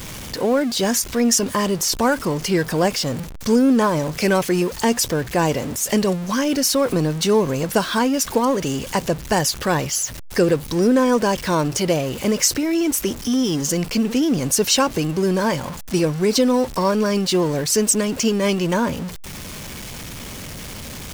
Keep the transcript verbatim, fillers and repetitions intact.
or just bring some added sparkle to your collection, Blue Nile can offer you expert guidance and a wide assortment of jewelry of the highest quality at the best price. Go to Blue Nile dot com today and experience the ease and convenience of shopping Blue Nile, the original online jeweler since nineteen ninety-nine.